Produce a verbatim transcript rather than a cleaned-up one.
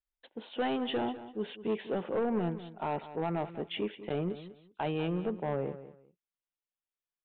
"The stranger who speaks of omens?" asked one of the chieftains, eyeing the boy.